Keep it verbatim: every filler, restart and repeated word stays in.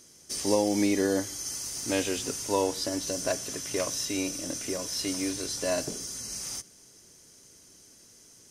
Flow meter measures the flow, sends that back to the P L C, and the P L C uses that